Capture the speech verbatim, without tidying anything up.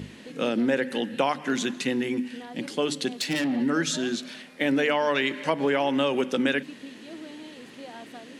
uh, medical doctors attending and close to ten nurses, and they already probably all know what the medical